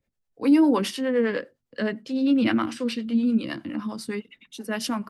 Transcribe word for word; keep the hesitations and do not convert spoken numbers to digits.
我因为我是，呃，第一年嘛，硕士第一年，然后所以是在上